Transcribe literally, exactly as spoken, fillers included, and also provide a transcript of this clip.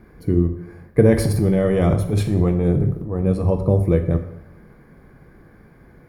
to get access to an area, especially when uh, when there's a hot conflict. Uh,